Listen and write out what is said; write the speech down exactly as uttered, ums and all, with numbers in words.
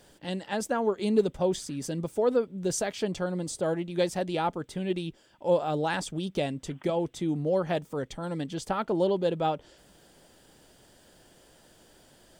And as now we're into the postseason, before the, the section tournament started, you guys had the opportunity uh, last weekend to go to Moorhead for a tournament. Just talk a little bit about